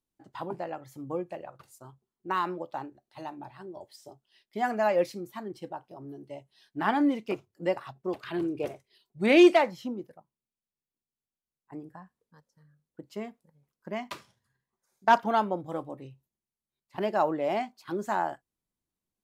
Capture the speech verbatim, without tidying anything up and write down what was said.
밥을 달라고 그래서 뭘 달라고 그랬어? 나 아무것도 안 달란 말 한 거 없어. 그냥 내가 열심히 사는 죄밖에 없는데 나는 이렇게 내가 앞으로 가는 게 왜 이다지 힘이 들어? 아닌가? 맞아. 그치? 네. 그래? 나 돈 한번 벌어보리. 자네가 원래 장사